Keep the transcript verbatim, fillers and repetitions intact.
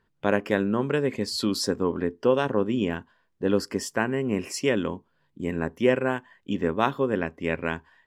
para que al nombre de Jesús se doble toda rodilla de los que están en el cielo y en la tierra y debajo de la tierra,